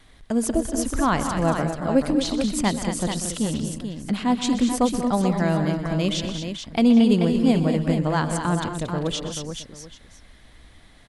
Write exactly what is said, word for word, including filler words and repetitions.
Elizabeth was surprised, however, that Wickham should consent to such a scheme, and had she consulted only her own inclination, any meeting with him would have been the last object of her wishes.